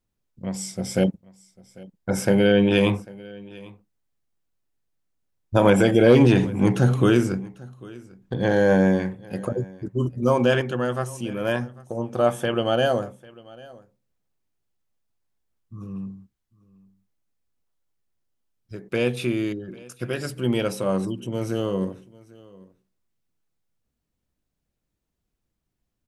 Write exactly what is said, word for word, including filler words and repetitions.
Nossa, essa é, essa é grande, hein? Não, mas é grande, muita coisa. É, é quase seguro que não devem tomar vacina, né? Contra a febre amarela? Hum. Repete, repete as primeiras só, as últimas eu.